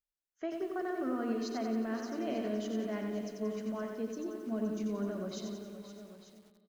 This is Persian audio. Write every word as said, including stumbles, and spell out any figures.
فکر می‌کنم رایج‌ترین محصول ارائه شده در نتورک مارکتینگ ماریجوانا باشه.